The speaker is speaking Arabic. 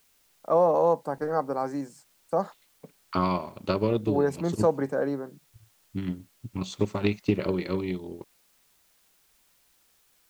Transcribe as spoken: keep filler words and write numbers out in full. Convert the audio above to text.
اه اه، بتاع كريم عبد العزيز صح. اه ده برضو وياسمين مصروف. صبري تقريبا. مم. مصروف عليه كتير قوي قوي.